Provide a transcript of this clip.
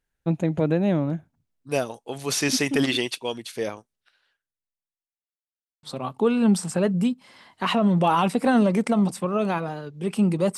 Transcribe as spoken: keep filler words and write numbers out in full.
Não tem poder nenhum, né? Não, ou você ser inteligente igual o Homem de Ferro. بصراحة كل المسلسلات دي أحلى من بعض. على فكرة أنا لقيت لما أتفرج على بريكنج باد